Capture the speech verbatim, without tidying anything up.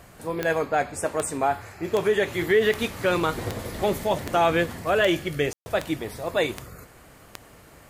Vou me levantar aqui, se aproximar. Então veja aqui, veja que cama confortável. Olha aí que benção. Olha aqui, benção. Olha aí.